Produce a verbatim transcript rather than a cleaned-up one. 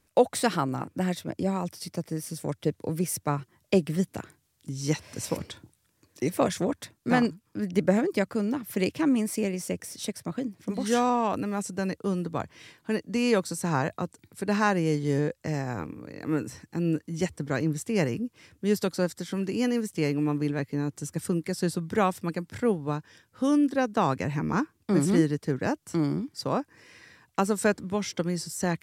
Också Hanna, det här som jag har alltid tyckt att det är så svårt typ att vispa äggvita. Jättesvårt. Det är för svårt. Men ja. Det behöver inte jag kunna. För det kan min serie sex köksmaskin från Bosch. Ja, nej men alltså den är underbar. Hörrni, det är också så här att, för det här är ju eh, en jättebra investering. Men just också eftersom det är en investering och man vill verkligen att det ska funka, så är det så bra för man kan prova hundra dagar hemma med mm. fri returrätt. Mm. Så. Alltså för att Bosch, de är så säkra